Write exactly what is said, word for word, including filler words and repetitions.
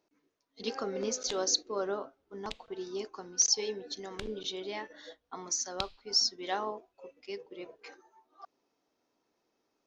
ariko Minisitiri wa Siporo unakuriye Komisiyo y'imikino muri Nigeria amusaba kwisubiraho ku bwegure bwe